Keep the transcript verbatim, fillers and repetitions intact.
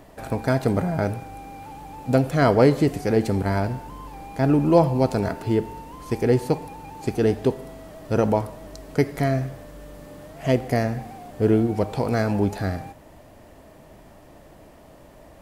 ក្នុងការចម្រើនដឹងថាអ្វីជាសេចក្តីចម្រើនការលូតលាស់វឌ្ឍនភាពសេចក្តីសុខសេចក្តីទុក្ខរបស់កិច្ចការហេតុការឬវត្ថុណាមួយថា